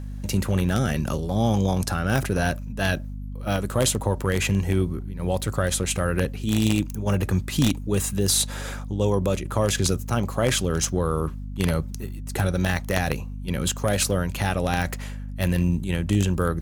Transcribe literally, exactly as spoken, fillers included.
nineteen twenty-nine, a long, long time after that, that uh, the Chrysler Corporation, who, you know, Walter Chrysler started it, he wanted to compete with this lower budget cars, because at the time Chryslers were, you know, it's kind of the Mac Daddy. You know, it was Chrysler and Cadillac, and then, you know, Duesenberg,